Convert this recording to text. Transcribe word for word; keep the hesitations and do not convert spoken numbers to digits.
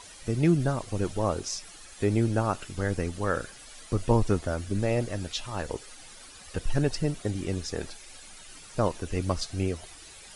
They knew not what it was, they knew not where they were, but both of them, the man and the child, the penitent and the innocent, felt that they must kneel.